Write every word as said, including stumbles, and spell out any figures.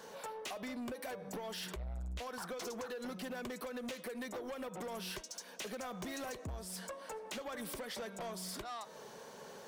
I be make I brush. All these girls the way they looking at me, gonna make a nigga wanna blush. They gonna be like us. Nobody fresh like us.